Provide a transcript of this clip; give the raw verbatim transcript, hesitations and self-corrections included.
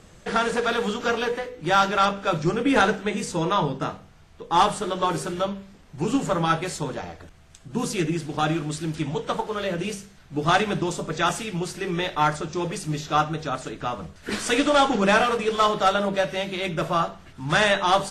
खाने से पहले वुजू कर लेते, या अगर आपका जुनबी हालत में ही सोना होता तो आप सल्लल्लाहु अलैहि वसल्लम वुजू फरमा के सो जाया कर। दूसरी हदीस बुखारी और मुस्लिम की मुत्तफकुन अलैह हदीस, बुखारी में दो सौ पचासी, मुस्लिम में आठ सौ चौबीस, मिशकात में चार सौ इक्यावन। सैयदुना अबू हुरैरा रज़ियल्लाहु ताला अन्हु कहते हैं कि एक दफा मैं आप